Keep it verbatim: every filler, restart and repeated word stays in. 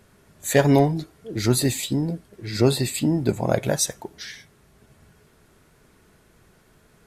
Fernande, Joséphine, Joséphine devant la glace à gauche.